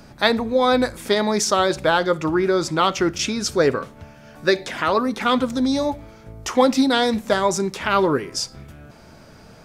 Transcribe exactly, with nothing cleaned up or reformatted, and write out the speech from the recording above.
and one family-sized bag of Doritos nacho cheese flavor. The calorie count of the meal? twenty-nine thousand calories.